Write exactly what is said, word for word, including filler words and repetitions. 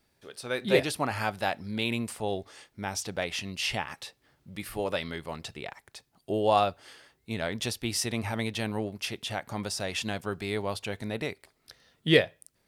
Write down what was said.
to it. So they, yeah. they just want to have that meaningful masturbation chat before they move on to the act. Or, you know, just be sitting having a general chit-chat conversation over a beer while stroking their dick. Yeah.